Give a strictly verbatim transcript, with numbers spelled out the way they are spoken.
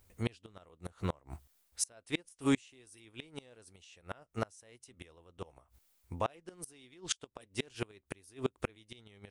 международных норм. Соответствующее заявление размещено на сайте Белого дома. Байден заявил, что поддерживает призывы к проведению